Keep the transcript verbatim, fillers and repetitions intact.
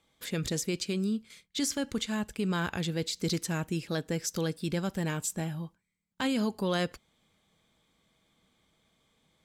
Všem přesvědčení, že své počátky má až ve čtyřicátých letech století devatenáctého a jeho kolébku